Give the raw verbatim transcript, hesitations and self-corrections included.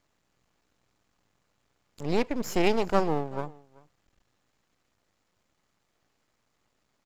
Лепим сиреноголового.